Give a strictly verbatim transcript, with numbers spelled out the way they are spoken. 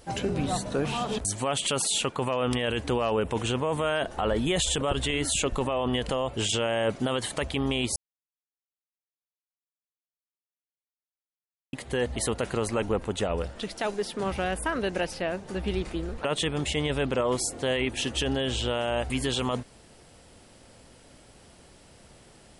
Oczywistość. Zwłaszcza zszokowały mnie rytuały pogrzebowe, ale jeszcze bardziej zszokowało mnie to, że nawet w takim miejscu i są tak rozległe podziały. Czy chciałbyś może sam wybrać się do Filipin? Raczej bym się nie wybrał z tej przyczyny, że widzę, że ma